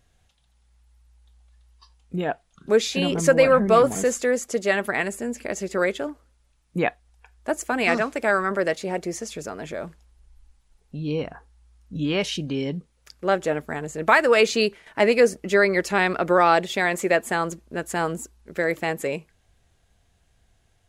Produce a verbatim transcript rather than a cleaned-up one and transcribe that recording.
Yeah. Was she? So they were both sisters to Jennifer Aniston's character, to Rachel? Yeah. That's funny. Huh. I don't think I remember that she had two sisters on the show. Yeah. Yeah, she did. Love Jennifer Aniston. By the way, she, I think it was during your time abroad, Sharon, see, that sounds, that sounds very fancy.